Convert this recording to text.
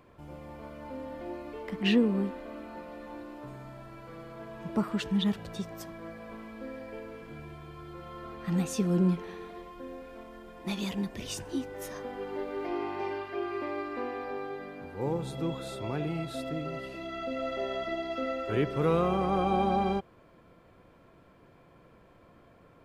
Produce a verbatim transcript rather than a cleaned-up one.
как живой. Он похож на жар-птицу. Она сегодня, наверное, приснится. Воздух смолистый, приправ.